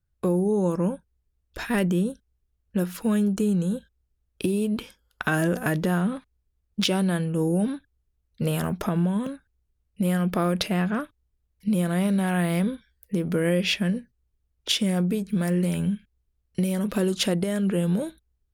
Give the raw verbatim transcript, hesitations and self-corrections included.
Owuro, Padi, lapwony dini, Eid al-Adha, Janan Lum, nino pa mon, nino pa oteka, nino N R M, Liberation, ceng abic maleng, nino pa lucaden remo,